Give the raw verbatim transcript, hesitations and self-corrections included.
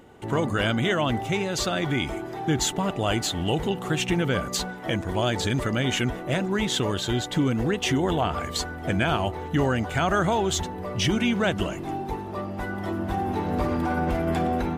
Program here on K S I V that spotlights local Christian events and provides information and resources to enrich your lives. And now, your Encounter host, Judy Redling.